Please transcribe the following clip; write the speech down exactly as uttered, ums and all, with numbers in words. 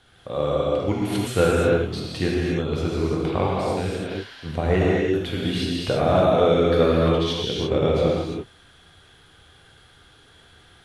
äh, Rundfußball repräsentiert, wie man das ja so oder Paarfußball, weil natürlich da äh, gerade noch die oder also